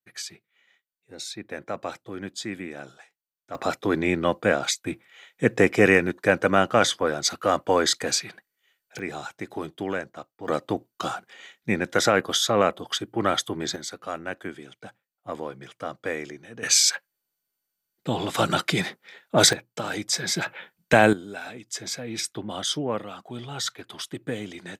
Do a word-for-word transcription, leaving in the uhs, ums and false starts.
ja siten tapahtui nyt Siviälle. Tapahtui niin nopeasti, ettei kerjennyt kääntämään kasvojansakaan pois käsin. Rihahti kuin tulentappura tukkaan, niin että saikos salatuksi punastumisensakaan näkyviltä avoimiltaan peilin edessä. Tolvanakin asettaa itsensä, tällää itsensä istumaan suoraan kuin lasketusti peilin eteen.